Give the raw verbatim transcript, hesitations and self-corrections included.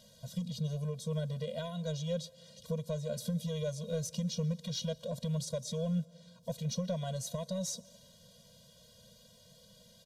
der friedlichen Revolution in der D D R engagiert. Ich wurde quasi als fünfjähriges Kind schon mitgeschleppt auf Demonstrationen auf den Schultern meines Vaters.